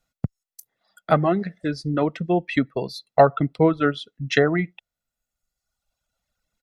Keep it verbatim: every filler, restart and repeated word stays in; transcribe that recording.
Among his notable pupils are composers Jerry